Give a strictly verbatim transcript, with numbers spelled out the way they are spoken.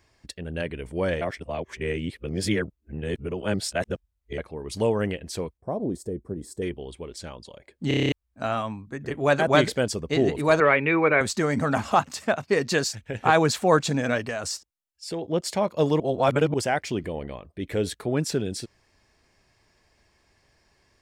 in a negative way. Eckler was lowering it, and so it probably stayed pretty stable is what it sounds like. Yeah. Um, whether, at the whether, expense of the pool. It, whether I knew what I was doing or not, it just, I was fortunate, I guess. So let's talk a little, I bet it was actually going on, because coincidence